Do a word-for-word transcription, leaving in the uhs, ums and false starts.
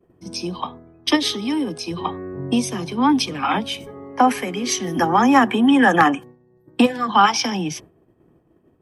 计划。这时又有饥荒，以撒就往基拉而去，到非利士的王亚比米勒那里。耶和华向以撒